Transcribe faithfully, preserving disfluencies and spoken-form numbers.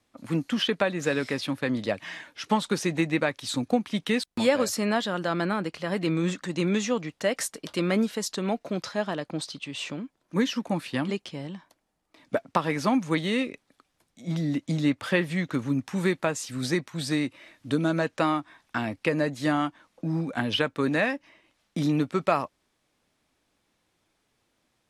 Vous ne touchez pas les allocations familiales. Je pense que c'est des débats qui sont compliqués. Hier au Sénat, Gérald Darmanin a déclaré des que des mesures du texte étaient manifestement contraires à la Constitution. Oui, je vous confirme. Lesquelles ? bah, Par exemple, vous voyez, il, il est prévu que vous ne pouvez pas, si vous épousez demain matin un Canadien ou un Japonais, il ne peut pas